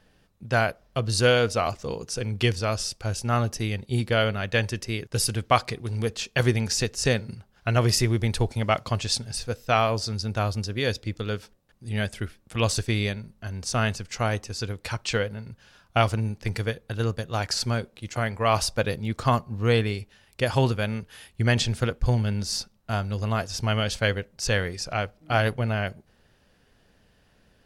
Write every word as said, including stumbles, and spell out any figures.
that observes our thoughts and gives us personality and ego and identity, the sort of bucket in which everything sits in. And obviously we've been talking about consciousness for thousands and thousands of years. People have, you know, through philosophy and, and science have tried to sort of capture it. And I often think of it a little bit like smoke. You try and grasp at it and you can't really get hold of it. And you mentioned Philip Pullman's um, Northern Lights. It's my most favorite series. I, I when I